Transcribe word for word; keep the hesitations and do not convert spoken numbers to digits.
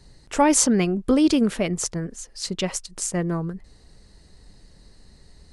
Try something bleeding, for instance, suggested Sir Norman.